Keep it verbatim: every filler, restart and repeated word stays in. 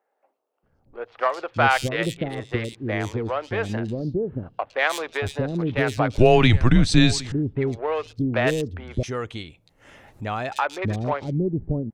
Let's start with the fact that it is a family-run business. A family business which stands by quality and produces the world's best beef jerky. Now, I, I've made this point